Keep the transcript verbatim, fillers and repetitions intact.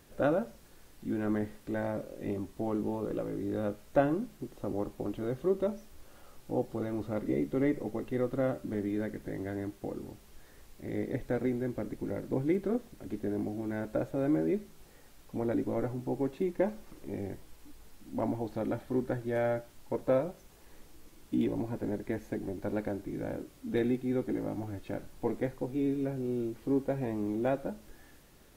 y una mezcla en polvo de la bebida Tang, sabor ponche de frutas, o pueden usar Gatorade o cualquier otra bebida que tengan en polvo. Eh, esta rinde en particular dos litros. Aquí tenemos una taza de medir. Como la licuadora es un poco chica, eh, vamos a usar las frutas ya cortadas y vamos a tener que segmentar la cantidad de líquido que le vamos a echar. ¿Por qué escogí las frutas en lata?